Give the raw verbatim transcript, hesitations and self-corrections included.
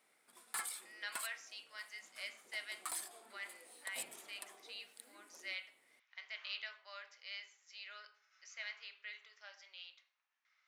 Number sequence is S seven two one nine six three four Z and the date of birth is seventh April two thousand eight.